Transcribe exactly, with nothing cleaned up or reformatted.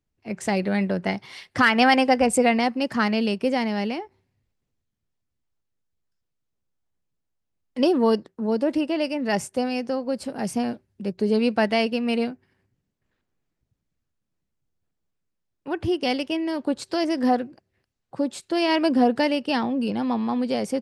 Excitement होता है। खाने वाने का कैसे करना है? अपने खाने लेके जाने वाले हैं? नहीं, वो वो तो ठीक है, लेकिन रास्ते में तो कुछ ऐसे, देख तुझे भी पता है कि मेरे, वो ठीक है लेकिन कुछ तो ऐसे घर, कुछ तो यार मैं घर का लेके आऊंगी ना, मम्मा मुझे ऐसे